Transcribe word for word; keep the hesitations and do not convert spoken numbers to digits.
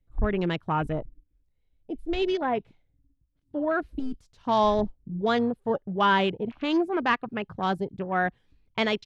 hoarding in my closet. It's maybe like four feet tall, one foot wide. It hangs on the back of my closet door, and I